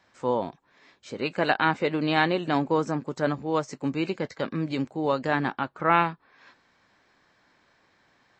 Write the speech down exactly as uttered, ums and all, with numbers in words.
Shirika la Afya Duniani linaongoza mkutano huo wa siku mbili katika mji mkuu wa Ghana, Accra,